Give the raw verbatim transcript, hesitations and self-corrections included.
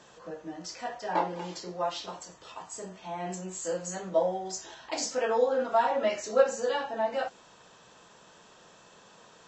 equipment, cut down the need to wash lots of pots and pans and sieves and bowls. I just put it all in the Vitamix, whips it up, and I go.